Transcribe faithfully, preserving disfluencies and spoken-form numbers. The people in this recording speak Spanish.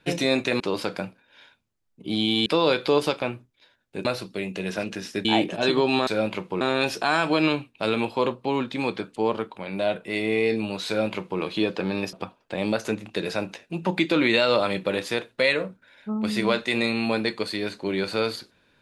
tienen temas, todos sacan. Y todo, de todo sacan. Temas súper interesantes. Ay, Y qué chido. algo más, Museo de Antropología. Ah, bueno, a lo mejor por último te puedo recomendar el Museo de Antropología, también es pa- también bastante interesante. Un poquito olvidado a mi parecer, pero pues Mm, igual tienen un buen de cosillas curiosas